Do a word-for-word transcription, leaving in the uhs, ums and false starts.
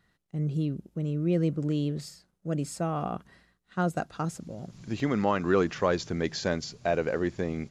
and he when he really believes what he saw, how's that possible? The human mind really tries to make sense out of everything